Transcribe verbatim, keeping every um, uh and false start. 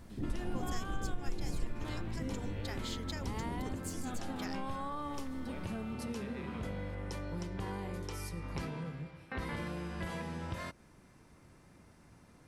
最后在与境外债权人谈判中展示债务重组的积极进展。